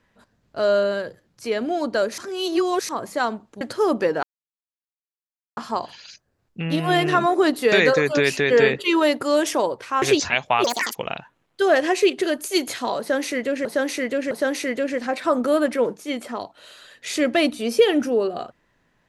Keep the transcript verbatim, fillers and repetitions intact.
呃，节目的声音优好像不是特别的好，因为他嗯，们会觉得就对对对对对，是这位歌手他就是是以才华出来。对，他是以这个技巧，像是就是像是就是像是就是他唱歌的这种技巧是被局限住了。